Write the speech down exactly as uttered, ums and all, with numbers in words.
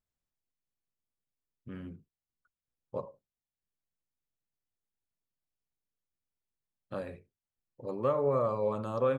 امم. و... أي. والله هو هو أنا رأيي